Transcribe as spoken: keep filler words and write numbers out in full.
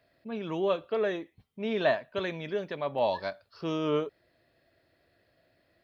ไม่รู้อะ ก็เลย นี่แหละ ก็เลยมีเรื่องจะมาบอกอะ คือ